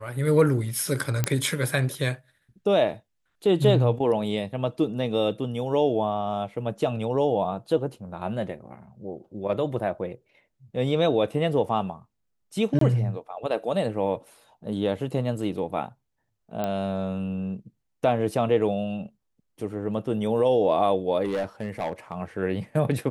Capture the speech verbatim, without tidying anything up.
吧？因为我卤一次可能可以吃个三天。对，这这可嗯，不容易，什么炖那个炖牛肉啊，什么酱牛肉啊，这可挺难的，这个玩意儿我我都不太会，呃，因为我天天做饭嘛，几乎是天天嗯，做饭。我在国内的时候呃也是天天自己做饭，嗯，但是像这种就是什么炖牛肉啊，我也很少尝试，因为我就